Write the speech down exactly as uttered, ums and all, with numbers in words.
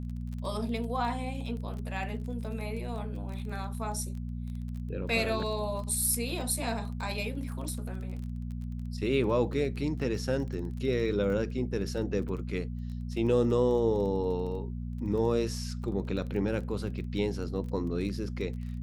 o dos lenguajes, encontrar el punto medio no es nada fácil. Pero, Pero sí, o sea, ahí hay un discurso también. Sí, wow, qué, qué interesante, qué, la verdad qué interesante, porque si no, no, no es como que la primera cosa que piensas, ¿no? Cuando dices que